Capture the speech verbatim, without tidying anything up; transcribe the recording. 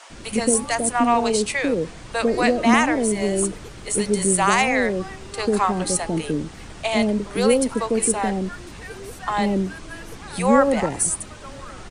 because that's not always true. But what matters is, is the desire to accomplish something, and really to focus on, on your best.